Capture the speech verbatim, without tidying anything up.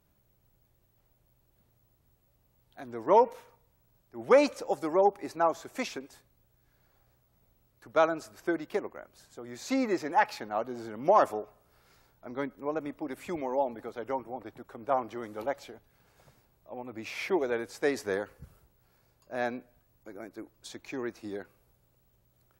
And the rope, the weight of the rope is now sufficient to balance the thirty kilograms. So you see this in action now. This is a marvel. I'm going to, well, let me put a few more on because I don't want it to come down during the lecture. I want to be sure that it stays there. And we're going to secure it here.